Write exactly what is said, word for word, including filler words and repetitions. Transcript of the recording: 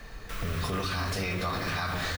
คุณลูกค้าใจเย็นก่อนนะครับ